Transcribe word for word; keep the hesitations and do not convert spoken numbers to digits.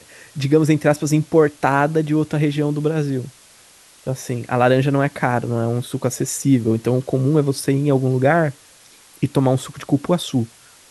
digamos, entre aspas, importada de outra região do Brasil. Então, assim, a laranja não é caro, não é um suco acessível. Então, o comum é você ir em algum lugar e tomar um suco de cupuaçu.